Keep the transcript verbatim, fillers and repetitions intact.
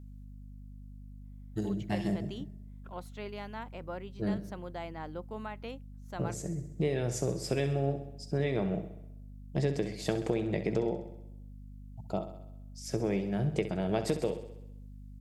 પૂછ કરી હતી ઓસ્ટ્રેલિયાના એબોરિજિનલ સમુદાયના લોકો માટે સમર્પિત。で、そう、それもその映画も、まあ、ちょっとフィクションっぽいんだけど、なんかすごいなんていうかな、まあちょっと